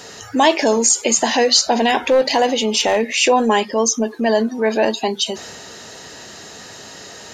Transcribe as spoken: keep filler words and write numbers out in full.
Michaels is the host of an outdoor television show, Shawn Michaels' Macmillan River Adventures.